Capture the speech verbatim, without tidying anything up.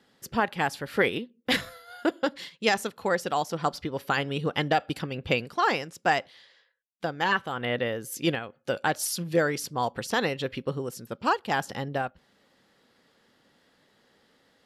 this podcast for free. Yes, of course, it also helps people find me who end up becoming paying clients, but the math on it is, you know, the, a very small percentage of people who listen to the podcast end up